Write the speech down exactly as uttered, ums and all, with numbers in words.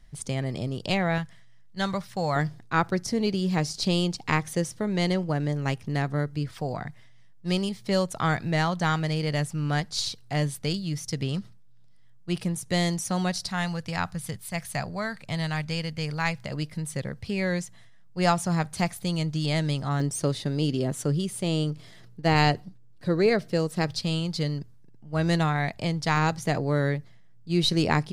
stand in any era. Number four, opportunity has changed access for men and women like never before. Many fields aren't male-dominated as much as they used to be. We can spend so much time with the opposite sex at work and in our day-to-day life that we consider peers. We also have texting and DMing on social media. So he's saying that career fields have changed and women are in jobs that were usually occupied